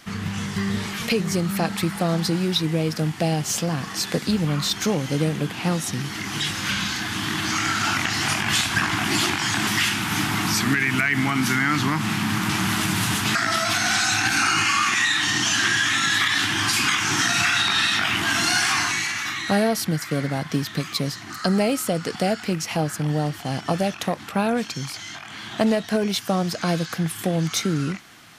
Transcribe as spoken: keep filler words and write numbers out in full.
Pigs in factory farms are usually raised on bare slats, but even on straw they don't look healthy. Some really lame ones in there as well. I asked Smithfield about these pictures, and they said that their pigs' health and welfare are their top priorities, and their Polish farms either conform to